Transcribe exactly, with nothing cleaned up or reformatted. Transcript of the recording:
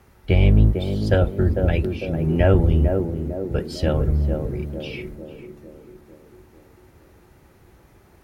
Damage suffered makes you knowing, but seldom rich.